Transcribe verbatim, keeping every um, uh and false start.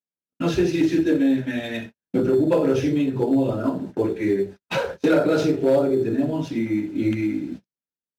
no sé si decirte me, me, me preocupa, pero sí me incomoda, ¿no? Porque es la clase de jugador que tenemos y, y,